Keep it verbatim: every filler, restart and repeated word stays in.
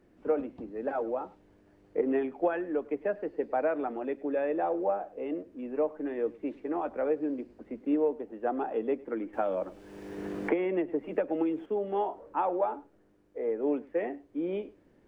electrólisis del agua, en el cual lo que se hace es separar la molécula del agua en hidrógeno y oxígeno a través de un dispositivo que se llama electrolizador, que necesita como insumo agua eh, dulce y